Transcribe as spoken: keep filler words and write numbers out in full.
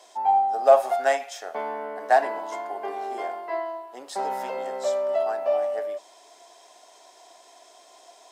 The love of nature and animals brought me here, into the vineyards behind my heavy